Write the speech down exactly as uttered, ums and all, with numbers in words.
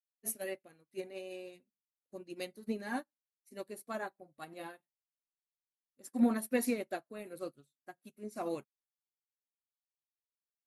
Nuestra arepa no tiene condimentos ni nada, sino que es para acompañar. Es como una especie de taco de nosotros, taquito en sabor.